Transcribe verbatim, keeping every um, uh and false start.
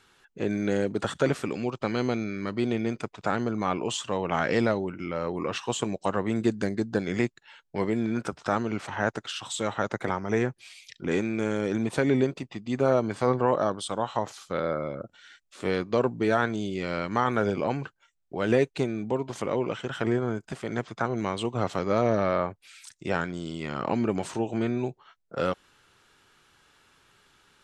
ان بتختلف الامور تماما ما بين ان انت بتتعامل مع الاسره والعائله وال- والاشخاص المقربين جدا جدا اليك، وما بين ان انت بتتعامل في حياتك الشخصيه وحياتك العمليه. لان المثال اللي انت بتديه ده مثال رائع بصراحه في في ضرب يعني معنى للامر. ولكن برضه في الاول والاخير خلينا نتفق انها بتتعامل مع زوجها، فده يعني امر مفروغ منه.